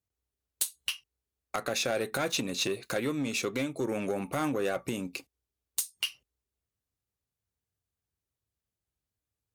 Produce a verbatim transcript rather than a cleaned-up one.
Akashaare ka kinekye kari omu maisho g'enkurungo mpango ya pink.